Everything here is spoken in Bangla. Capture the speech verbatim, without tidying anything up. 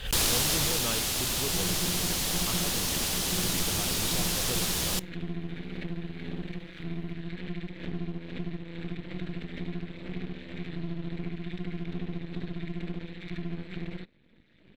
সন্দেহ নয় ক্ষুদ্র